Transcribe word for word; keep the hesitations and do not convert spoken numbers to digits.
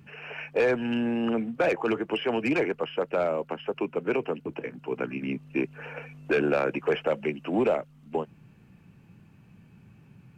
Ehm, beh, quello che possiamo dire è che è passata, ho passato davvero tanto tempo dall'inizio della, di questa avventura. Buon